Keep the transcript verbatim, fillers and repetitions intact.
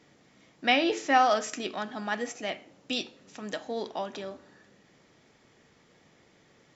Mary fell asleep on her mother's lap beat from the whole ordeal